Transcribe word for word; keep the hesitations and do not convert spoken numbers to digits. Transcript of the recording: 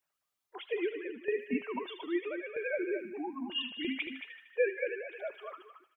Posteriormente hizo construir la Catedral de Burgos-Wick cerca de la estatua.